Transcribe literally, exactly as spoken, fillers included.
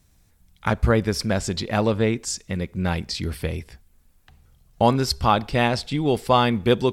I pray this message elevates and ignites your faith. On this podcast, you will find biblical